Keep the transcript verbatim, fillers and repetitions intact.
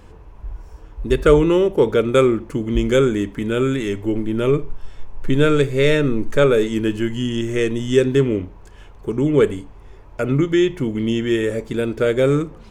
nde tawno ko gandal tugningal e pinal e gongdinal pinal hen kala ina jogi hen yiyande mum ko ɗum waɗi anduɓe tugniɓe hakkilantagal